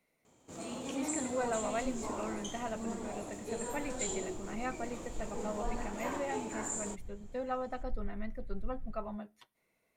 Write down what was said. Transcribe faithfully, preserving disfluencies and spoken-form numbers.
Siis uuel laua valimisel oluline tähelepanu pöörata ka selle kvaliteedile, kuna hea kvaliteet tagab laua pikema elu ja ning hästi valmistatud töölaua taga tunneme end ka tunduvalt mugavamalt.